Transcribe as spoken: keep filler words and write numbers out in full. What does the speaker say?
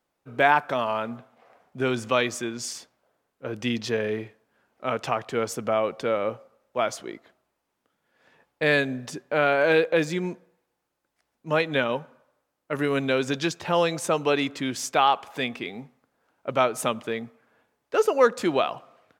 back on those vices uh, D J uh, talked to us about uh, last week. And uh, as you might know, everyone knows that just telling somebody to stop thinking about something doesn't work too well.